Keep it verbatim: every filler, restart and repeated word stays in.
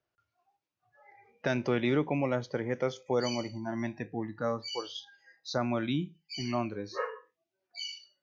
Tanto el libro como las tarjetas fueron originalmente publicados por Samuel Lee en Londres.